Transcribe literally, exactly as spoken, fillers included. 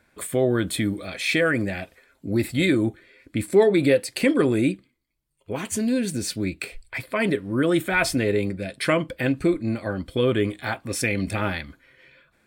Look forward to uh, sharing that with you. Before we get to Kimberly, lots of news this week. I find it really fascinating that Trump and Putin are imploding at the same time.